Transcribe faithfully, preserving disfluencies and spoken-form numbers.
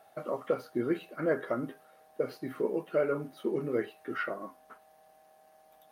Hat auch das Gericht anerkannt, dass die Verurteilung zu Unrecht geschah.